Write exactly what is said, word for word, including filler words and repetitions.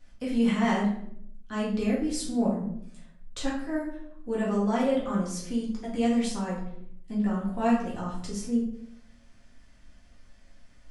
If you had, I dare be sworn, Tucker would have alighted on his feet at the other side and gone quietly off to sleep.